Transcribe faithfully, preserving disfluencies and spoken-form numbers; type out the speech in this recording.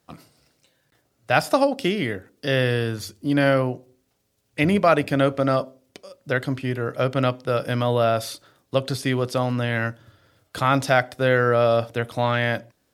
That's the whole key here is, you know, anybody can open up their computer, open up the M L S, look to see what's on there, contact their uh, their client,